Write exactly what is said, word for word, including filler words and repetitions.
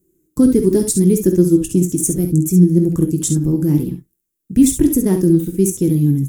който е водач на листата за общински съветници на Демократична България. Бивш председател на Софийския районен